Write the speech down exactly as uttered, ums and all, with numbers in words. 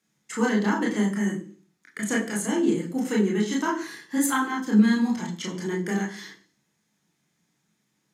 ወረዳ በተቀሰቀሰ የኩፍኝ በሽታ ህፃናት መሞታቸው ተነገረ።